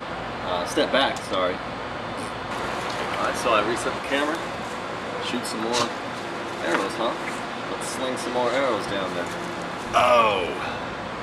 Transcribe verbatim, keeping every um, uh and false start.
Uh, step back, sorry. Alright, so I reset the camera, shoot some more arrows, huh? Let's sling some more arrows down there. Oh!